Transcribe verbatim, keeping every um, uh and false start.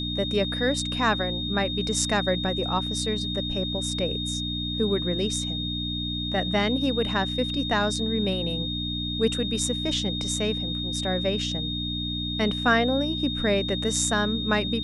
that the accursed cavern might be discovered by the officers of the Papal States, who would release him, that then he would have fifty thousand remaining, which would be sufficient to save him from starvation. And finally he prayed that this sum might be